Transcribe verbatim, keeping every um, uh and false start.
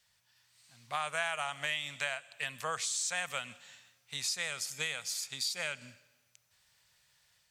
And by that I mean that in verse seven, he says this. He said,